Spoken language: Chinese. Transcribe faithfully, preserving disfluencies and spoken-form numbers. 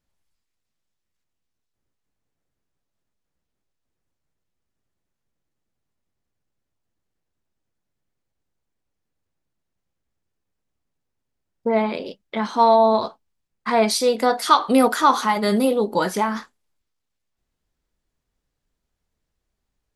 对，然后它也是一个靠没有靠海的内陆国家。